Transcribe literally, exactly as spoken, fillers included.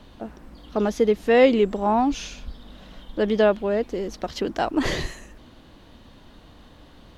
Ramasser les feuilles, les branches, on a mis dans la brouette et c'est parti au Tarn.